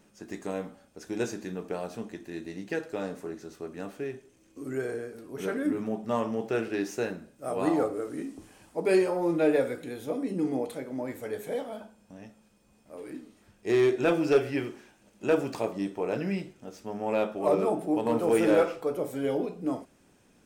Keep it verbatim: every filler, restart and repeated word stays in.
C'était quand même... Parce que là, c'était une opération qui était délicate quand même, il fallait que ça soit bien fait. Le, au chalut le, le, mont... Non, le montage des scènes. Ah wow. oui, ah ben oui. Oh ben, on allait avec les hommes, ils nous montraient comment il fallait faire. Hein. Oui. Ah oui. Et là, vous aviez... Là, vous travailliez pas la nuit, à ce moment-là, pour ah le... non, pour, pendant le voyage. Faisait, quand on faisait route, non.